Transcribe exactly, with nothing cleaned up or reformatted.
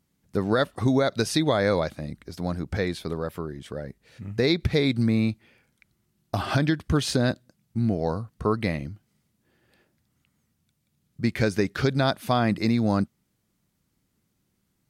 The ref, who the C Y O, I think, is the one who pays for the referees, right? Mm-hmm. They paid me one hundred percent more per game because they could not find anyone